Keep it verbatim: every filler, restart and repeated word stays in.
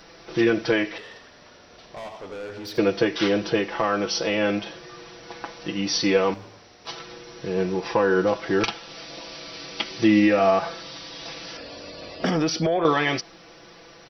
the intake off of there. He's going to take the intake harness and the E C M, and we'll fire it up here. The uh, this motor ran